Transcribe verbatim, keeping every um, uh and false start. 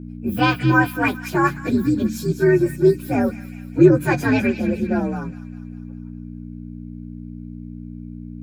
Zach morphs like chalk, but he's even cheaper this week, so we will touch on everything as we go along.